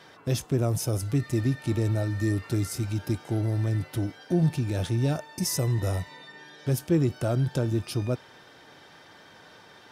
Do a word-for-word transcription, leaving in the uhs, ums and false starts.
esperantzaz beterik iren alde otoiz egiteko momentu unkigarria izan da. Bezperetan talde txobat